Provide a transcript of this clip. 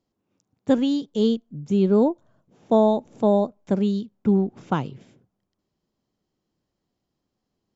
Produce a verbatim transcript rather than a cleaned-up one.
three eight zero four four three two five